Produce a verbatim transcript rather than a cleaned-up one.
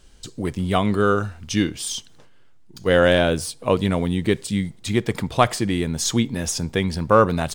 with younger juice. Whereas, oh, you know, when you get to, you, to get the complexity and the sweetness and things in bourbon, that's